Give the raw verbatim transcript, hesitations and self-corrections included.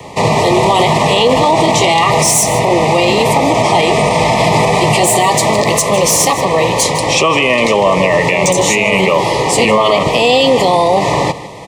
Then you want to angle the jacks away from the pipe because that's where it's going to separate. Show the angle on there again. The angle. So you, you want to angle